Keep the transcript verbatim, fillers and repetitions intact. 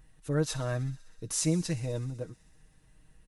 For a time, it seemed to him that